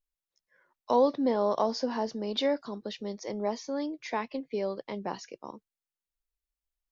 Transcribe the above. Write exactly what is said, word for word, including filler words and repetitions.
Old Mill also has major accomplishments in wrestling, track and field, and basketball.